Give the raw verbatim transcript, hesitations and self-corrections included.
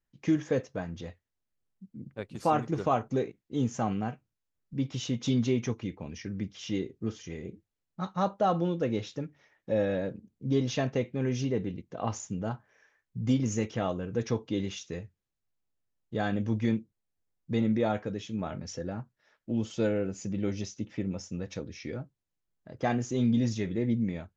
Külfet bence. Ya Farklı kesinlikle. farklı insanlar. Bir kişi Çince'yi çok iyi konuşur, bir kişi Rusçayı. Ha- Hatta bunu da geçtim. Ee, gelişen teknolojiyle birlikte aslında dil zekaları da çok gelişti. Yani bugün benim bir arkadaşım var mesela. Uluslararası bir lojistik firmasında çalışıyor. Kendisi İngilizce bile bilmiyor.